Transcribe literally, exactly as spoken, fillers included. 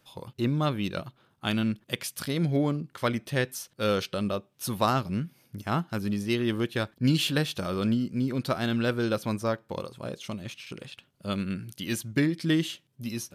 immer wieder einen extrem hohen Qualitätsstandard äh, zu wahren. Ja, also die Serie wird ja nie schlechter, also nie, nie unter einem Level, dass man sagt, boah, das war jetzt schon echt schlecht. Ähm, die ist bildlich, die ist